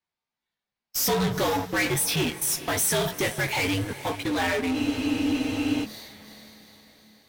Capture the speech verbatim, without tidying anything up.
Solid Gold Greatest Hits by self-deprecating the popularity.